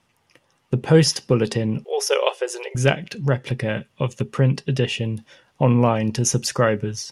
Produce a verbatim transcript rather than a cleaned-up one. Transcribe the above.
The Post Bulletin also offers an exact replica of the print edition online to subscribers.